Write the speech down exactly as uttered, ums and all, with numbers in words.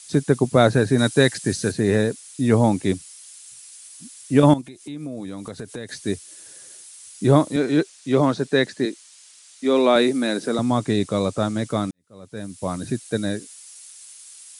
sitten kun pääsee siinä tekstissä siihen johonkin, johonkin imuun, jonka se teksti, johon, johon se teksti jollain ihmeellisellä magiikalla tai mekaniikalla tempaa, niin sitten ne